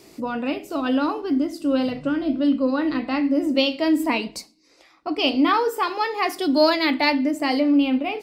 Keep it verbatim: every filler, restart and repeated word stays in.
bond, right? So along with this two electron, it will go and attack this vacant site. Okay, now someone has to go and attack this aluminum, right?